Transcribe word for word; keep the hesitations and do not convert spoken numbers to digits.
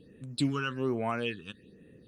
do whatever we wanted.